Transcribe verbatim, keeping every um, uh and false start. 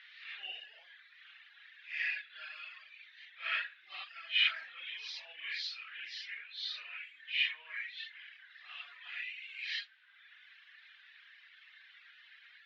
And, um, but uh, Chicago was always a good experience, so I enjoyed uh, my